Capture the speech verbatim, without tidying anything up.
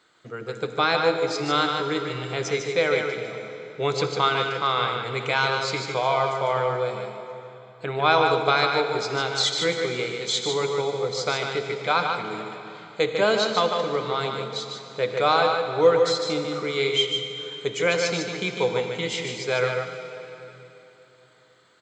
Remember that the Bible is not written as a fairy tale, once upon a time in a galaxy far, far away. And while the Bible is not strictly a historical or scientific document, it does help to remind us that God works in creation, addressing people and issues that are